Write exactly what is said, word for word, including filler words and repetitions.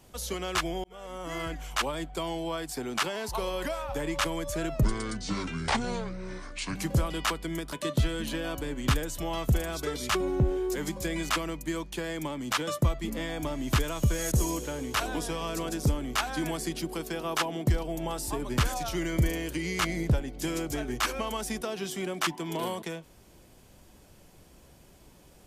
Woman, white on white, c'est le dress code. Daddy going to the bridge, tu peur de quoi te mettre, t'inquiète je gère, baby, laisse-moi faire, baby. Everything is gonna be okay, mami, just papi et mami, fais la fête toute la nuit, on sera loin des ennuis. Dis-moi si tu préfères avoir mon cœur ou ma C B. Si tu le mérites, t'as les deux, bébé. Mamacita, je suis l'homme qui te manque.